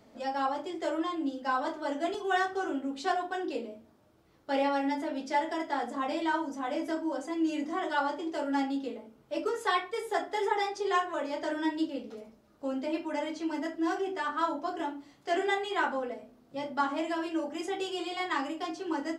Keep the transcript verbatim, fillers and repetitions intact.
या गावातील तरुणांनी गावात वर्गणी गोळा करून वृक्षारोपण केले। पर्यावरणाचा विचार करता झाडे लावू झाडे जगू असा निर्धार गावातील तरुणांनी केलाय। एकूण साठ ते सत्तर झाडांची लागवड या तरुणांनी केली आहे। कोणत्याही पुढाऱ्याची मदत न घेता हा उपक्रम तरुणांनी राबवलाय। यात बाहेरगावी नोकरीसाठी गेलेल्या नागरिकांची मदत